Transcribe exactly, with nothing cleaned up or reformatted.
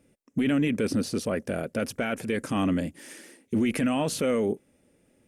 We don't need businesses like that. That's bad for the economy. We can also